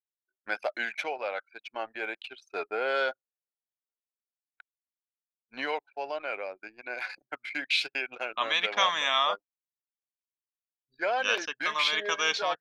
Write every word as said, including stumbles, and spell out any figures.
Mesela ülke olarak seçmem gerekirse de New York falan herhâlde. Yine büyük şehirlerden Amerika devam mı ya? eder. Yani Gerçekten büyük Amerika'da şehir deyince yaşamak